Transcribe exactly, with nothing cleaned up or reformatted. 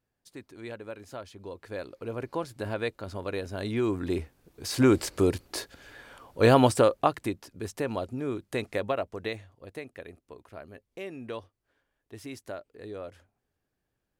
Vi hade vernissage igår kväll och det var konstigt den här veckan som var en sån här ljuvlig slutspurt. Och jag måste aktivt bestämma att nu tänker jag bara på det och jag tänker inte på Ukraina. Men ändå, det sista jag gör